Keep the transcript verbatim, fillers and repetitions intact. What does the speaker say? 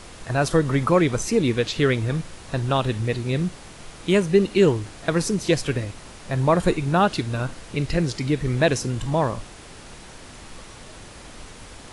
And as for Grigori Vasilievich hearing him, and not admitting him, he has been ill ever since yesterday, and Marfa Ignatyevna intends to give him medicine tomorrow.